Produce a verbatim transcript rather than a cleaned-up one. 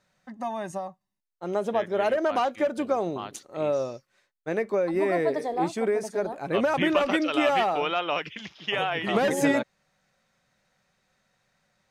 लगता वो ऐसा अन्ना से बात कर। अरे मैं बात कर चुका हूँ, मैंने ये इशू रेज कर। अरे मैं अभी लॉगिन किया, लॉगिन किया मैं